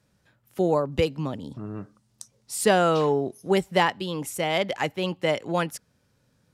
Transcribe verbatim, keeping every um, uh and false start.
for big money. Mm-hmm. So with that being said, I think that once